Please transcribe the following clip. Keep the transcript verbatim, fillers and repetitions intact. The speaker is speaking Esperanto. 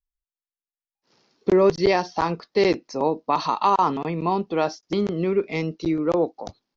Pro ĝia sankteco, bahaanoj montras ĝin nur en tiu loko.